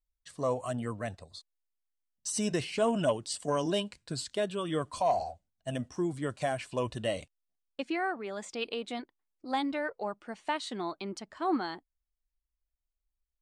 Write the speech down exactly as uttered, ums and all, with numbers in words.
flow on your rentals. See the show notes for a link to schedule your call and improve your cash flow today. If you're a real estate agent, lender, or professional in Tacoma,